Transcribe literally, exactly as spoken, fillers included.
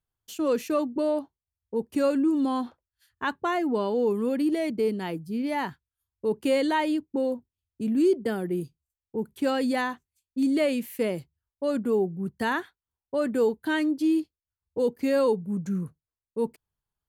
Ọ̀ṣun-Òṣogbo, Òkè-Olúmọ, apá ìwọ̀-oòrùn orílẹ̀-èdè Nàìjíríà, Òkè Láyípo, ìlú Ìdànrè, Òkè-Ọya, Ilé-Ifẹ̀, odò Ògùtá, odò Kainji, Òkè Òbùdù, Òkè